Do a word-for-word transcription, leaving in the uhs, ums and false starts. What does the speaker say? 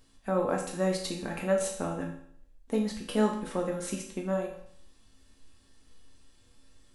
Oh, as to those two, I can answer for them. They must be killed before they will cease to be mine.